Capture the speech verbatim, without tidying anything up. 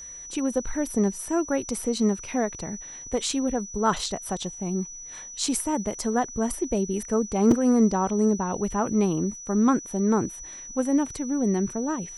She was a person of so great decision of character that she would have blushed at such a thing. She said that to let blessed babies go dangling and dawdling about without name for months and months was enough to ruin them for life.